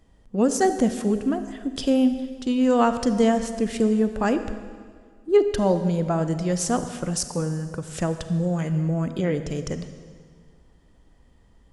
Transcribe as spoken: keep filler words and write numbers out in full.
Was that the footman who came to you after death to fill your pipe? You told me about it yourself. Raskolnikov felt more and more irritated.